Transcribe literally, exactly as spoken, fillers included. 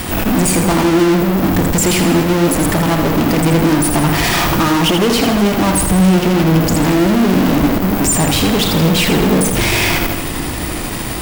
посвященный Дню медицинского работника девятнадцатого. А уже вечером девятнадцатого июня мне позвонили и сообщили, что я еще есть.